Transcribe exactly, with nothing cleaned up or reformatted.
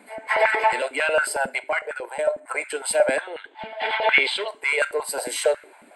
Ilogyala sa Department of Health Region seven, isulti atol sa sesyon